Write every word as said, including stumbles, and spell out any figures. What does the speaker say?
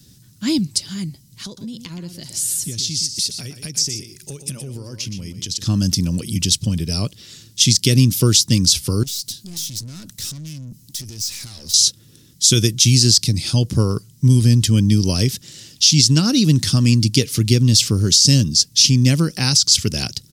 I am done. Help me out of this. Yeah, she's, I, I'd say, in an overarching way, just commenting on what you just pointed out, she's getting first things first. Yeah. She's not coming to this house so that Jesus can help her move into a new life. She's not even coming to get forgiveness for her sins. She never asks for that.